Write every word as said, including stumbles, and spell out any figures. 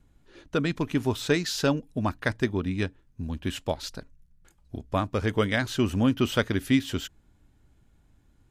Também porque vocês são uma categoria muito exposta. O Papa reconhece os muitos sacrifícios